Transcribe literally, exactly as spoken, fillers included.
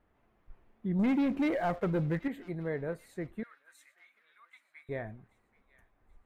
Immediately after the British invaders secured the city, looting began.